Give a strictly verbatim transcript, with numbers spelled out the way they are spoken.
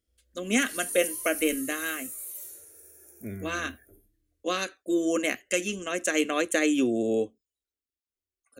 ตรงเนี้ยมันเป็นประเด็นได้ว่าว่ากูเนี่ยก็ยิ่งน้อยใจน้อยใจอยู่